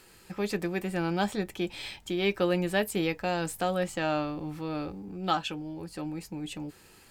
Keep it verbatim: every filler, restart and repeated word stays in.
Хочу дивитися на наслідки тієї колонізації, яка сталася в нашому цьому існуючому.